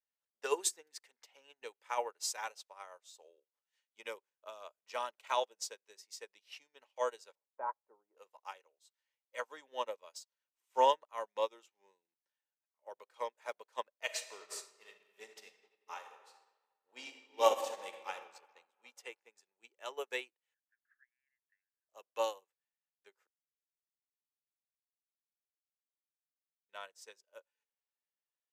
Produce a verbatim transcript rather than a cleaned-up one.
those things contain no power to satisfy our soul. You know, uh, John Calvin said this. He said, the human heart is a factory of idols. Every one of us, from our mother's womb, are become have become experts in inventing idols. We love to make idols of things. We take things and we elevate above the created. It says, uh,